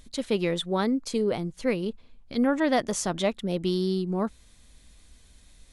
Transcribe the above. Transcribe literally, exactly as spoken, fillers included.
to figures one, two, and three in order that the subject may be more